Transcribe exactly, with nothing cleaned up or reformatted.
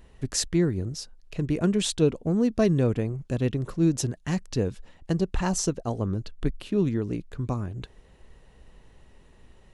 Experience can be understood only by noting that it includes an active and a passive element peculiarly combined.